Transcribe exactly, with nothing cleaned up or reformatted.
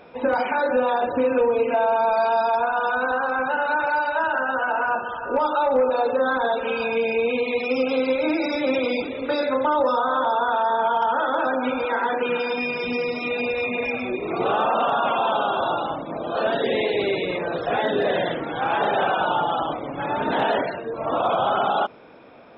تحدث الولاء وأولداني من مواني علي. اللهم صل وسلم على محمد.